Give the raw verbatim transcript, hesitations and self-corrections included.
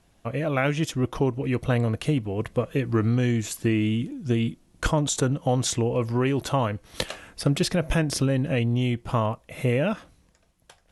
It allows you to record what you're playing on the keyboard, but it removes the the constant onslaught of real time. So I'm just going to pencil in a new part here.